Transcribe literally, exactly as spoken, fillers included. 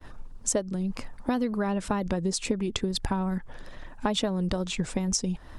said Link, rather gratified by this tribute to his power. "I shall indulge your fancy."